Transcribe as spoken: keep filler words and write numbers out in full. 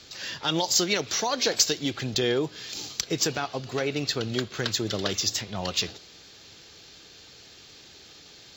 And lots of, you know, projects that you can do. It's about upgrading to a new printer with the latest technology.